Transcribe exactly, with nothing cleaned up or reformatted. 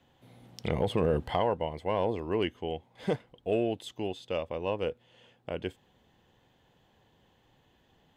And also remember power bonds. Wow, those are really cool. Old school stuff. I love it. Uh,